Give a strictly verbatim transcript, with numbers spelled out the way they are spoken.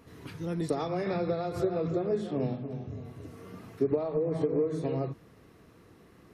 सामाइन हजरात से मलतमस हूँ कि बाहोश गोश समाप्त